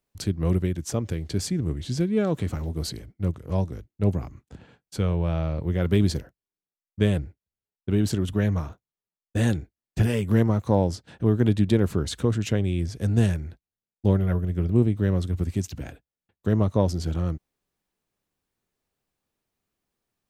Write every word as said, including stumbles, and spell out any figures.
had motivated something to see the movie. She said, yeah, okay, fine, we'll go see it. No, all good, no problem. So uh, we got a babysitter. Then the babysitter was grandma. Then today, grandma calls, and we were going to do dinner first, kosher Chinese, and then Lauren and I were going to go to the movie. Grandma was going to put the kids to bed. Grandma calls and said, um,